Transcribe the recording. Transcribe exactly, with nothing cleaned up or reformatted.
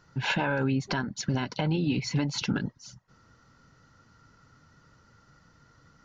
The Faroese dance without any use of instruments.